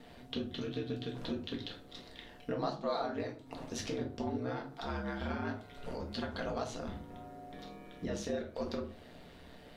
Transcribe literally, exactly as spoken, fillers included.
Lo más probable es que me ponga a agarrar otra calabaza y hacer otro